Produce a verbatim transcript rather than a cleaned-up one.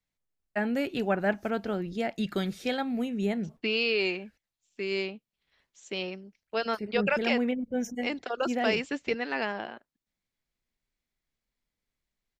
grande y guardar para otro día y congelan muy bien. Sí, sí, sí. Bueno, Se yo creo congelan que muy bien, entonces en todos los sí, dale. países tienen la,